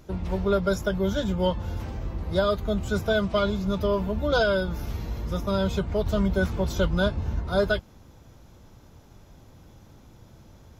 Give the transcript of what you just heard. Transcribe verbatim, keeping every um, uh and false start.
W ogóle bez tego żyć, bo ja odkąd przestałem palić, no to w ogóle zastanawiam się, po co mi to jest potrzebne, ale tak